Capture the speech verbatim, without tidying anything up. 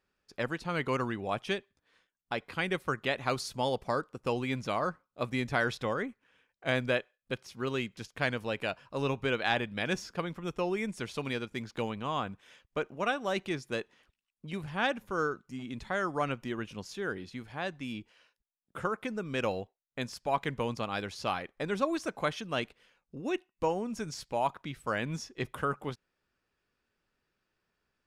every time I go to rewatch it, I kind of forget how small a part the Tholians are of the entire story, and that that's really just kind of like a, a little bit of added menace coming from the Tholians. There's so many other things going on. But what I like is that you've had for the entire run of the original series, you've had the Kirk in the middle and Spock and Bones on either side. And there's always the question, like, would Bones and Spock be friends if Kirk was